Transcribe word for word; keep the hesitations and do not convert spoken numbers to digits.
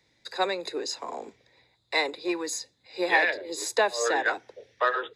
coming to his home, and he was he had yeah, his stuff set up. First